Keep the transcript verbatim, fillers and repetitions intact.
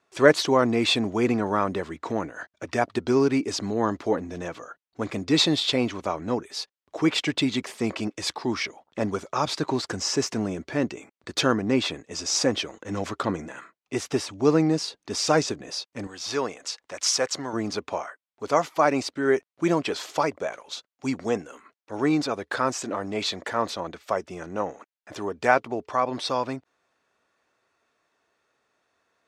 Threats to our nation waiting around every corner, adaptability is more important than ever. When conditions change without notice, quick strategic thinking is crucial, and with obstacles consistently impending, determination is essential in overcoming them. It's this willingness, decisiveness, and resilience that sets Marines apart. With our fighting spirit, we don't just fight battles, we win them. Marines are the constant our nation counts on to fight the unknown, and through adaptable problem solving,